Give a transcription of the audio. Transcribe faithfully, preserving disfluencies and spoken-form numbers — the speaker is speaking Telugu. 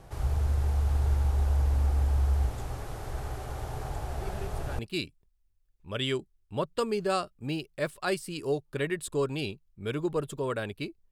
మరియు మొత్తం మీద మీ ఎఫ్ఐసిఓ క్రెడిట్ స్కోర్ని మెరుగుపరుచుకోవడానికి